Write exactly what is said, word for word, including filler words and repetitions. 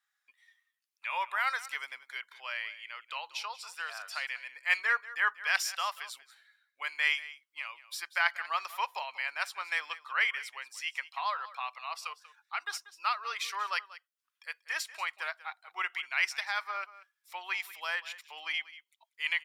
Noah Brown has given them good play. You know, Dalton Schultz is there as a tight end, and, and their their best stuff is when they, you know, sit back and run the football, man. That's when they look great, is when Zeke and Pollard are popping off. So I'm just not really sure, like, at this point, that I, would it be nice to have a fully fledged, fully integrated